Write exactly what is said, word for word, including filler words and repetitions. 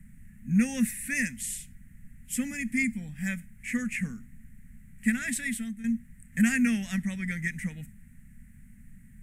No offense. So many people have church hurt. Can I say something? And I know I'm probably going to get in trouble